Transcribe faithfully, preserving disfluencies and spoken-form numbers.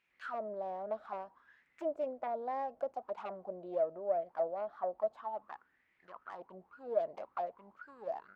ทำแล้วนะคะ จริง ๆ ตอนแรกก็จะไปทำคนเดียวด้วย แต่ว่าเขาก็ชอบแบบ เดี๋ยวไปเป็นเพื่อน เดี๋ยวไปเป็นเพื่อน